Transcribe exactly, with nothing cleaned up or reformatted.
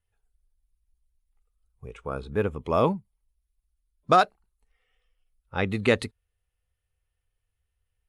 which was a bit of a blow, but I did get to